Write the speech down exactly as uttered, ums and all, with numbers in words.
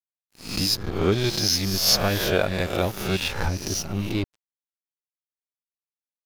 Dies begründete sie mit Zweifel an der Glaubwürdigkeit des Angebers.